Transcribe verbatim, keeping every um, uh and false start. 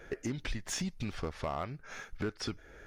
impliziten Verfahren wird zur